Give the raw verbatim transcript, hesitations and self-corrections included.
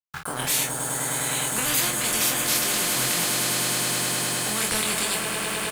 Класс. Глаза пятьдесят четыре года. Маргарита не